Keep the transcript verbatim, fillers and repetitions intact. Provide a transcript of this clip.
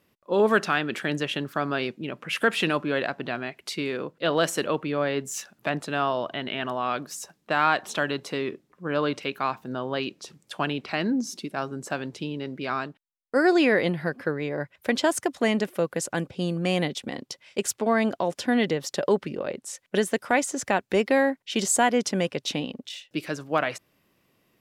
Over time, it transitioned from a you know prescription opioid epidemic to illicit opioids, fentanyl, and analogs. That started to really take off in the late twenty tens, two thousand seventeen and beyond. Earlier in her career, Francesca planned to focus on pain management, exploring alternatives to opioids. But as the crisis got bigger, she decided to make a change. Because of what I